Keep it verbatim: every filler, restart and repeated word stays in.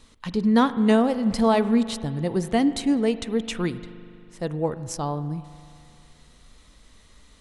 "I did not know it until I reached them, and it was then too late to retreat," said Wharton solemnly.